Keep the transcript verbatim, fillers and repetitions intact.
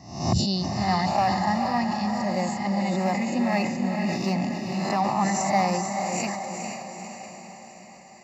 He, you know, I thought, if I'm going into this, I'm going to do everything right from the beginning. You don't want to say,